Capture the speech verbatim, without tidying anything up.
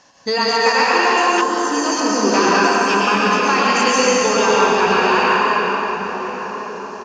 Las carátulas han sido censuradas en varios países por la brutalidad.